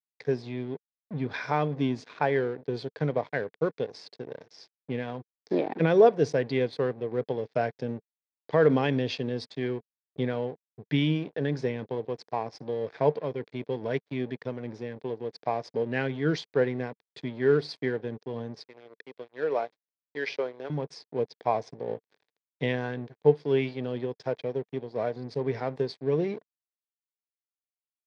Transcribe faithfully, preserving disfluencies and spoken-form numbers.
'Cause you you have these higher there's a kind of a higher purpose to this, you know? Yeah. And I love this idea of sort of the ripple effect, and part of my mission is to, you know, be an example of what's possible, help other people like you become an example of what's possible. Now you're spreading that to your sphere of influence, you know, the people in your life. You're showing them what's what's possible. And hopefully, you know, you'll touch other people's lives. And so we have this really